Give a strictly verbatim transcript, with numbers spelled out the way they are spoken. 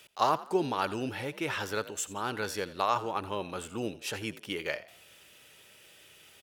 آپ کو معلوم ہے کہ حضرت عثمان رضی اللہ عنہ مظلوم شہید کیے گئے۔